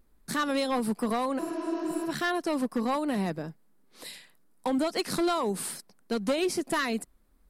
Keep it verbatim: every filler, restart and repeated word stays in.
Gaan we weer over corona? We gaan het over corona hebben. Omdat ik geloof dat deze tijd